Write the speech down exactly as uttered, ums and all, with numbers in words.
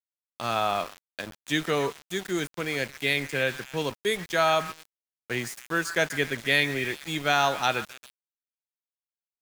Uh, and Dooku, Dooku is putting a gang to, to pull a big job, but he's first got to get the gang leader, Eval, out of